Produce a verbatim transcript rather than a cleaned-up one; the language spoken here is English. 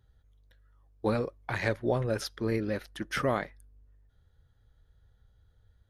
Well, I have one last play left to try.